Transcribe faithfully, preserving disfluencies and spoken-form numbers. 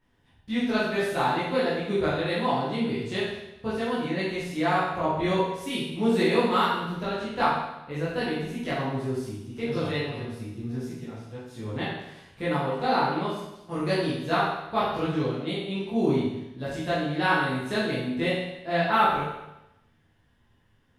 Più trasversale, quella di cui parleremo oggi invece possiamo dire che sia proprio, sì, museo, ma in tutta la città. Esattamente, si chiama Museo City. Che esatto. Cos'è il Museo City? Il Museo City è un'associazione che una volta l'anno organizza quattro giorni in cui la città di Milano inizialmente eh, apre